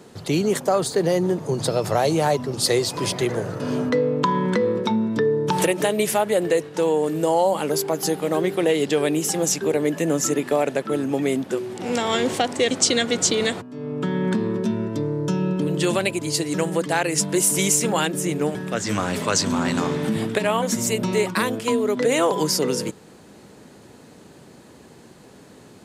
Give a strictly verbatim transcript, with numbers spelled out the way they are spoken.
Die nicht aus den Händen unserer Freiheit und Selbstbestimmung. Trent'anni fa abbiamo detto no allo spazio economico, lei è giovanissima, sicuramente non si ricorda quel momento. No, infatti è vicina vicina. Un giovane che dice di non votare spessissimo, anzi non... Quasi mai, quasi mai, no. Però si sente anche europeo o solo svizzero?